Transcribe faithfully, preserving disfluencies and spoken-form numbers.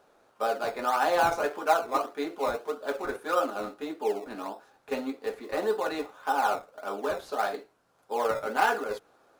But like, you know, I asked, I put out a lot of people, I put I put a feeling on people, you know, can you, if you, anybody have a website or an address